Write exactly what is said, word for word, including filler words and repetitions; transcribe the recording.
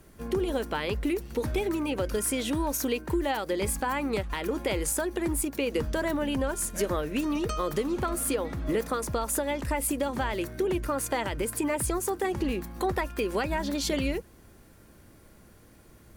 Tous les repas inclus pour terminer votre séjour sous les couleurs de l'Espagne à l'hôtel Sol Príncipe de Torremolinos durant huit nuits en demi-pension. Le transport Sorel-Tracy Dorval et tous les transferts à destination sont inclus. Contactez Voyage Richelieu